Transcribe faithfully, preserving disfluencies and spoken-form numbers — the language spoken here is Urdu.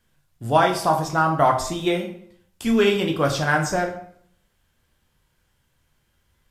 voice of islam dot C اے، کیو اے یعنی کوشچن آنسر،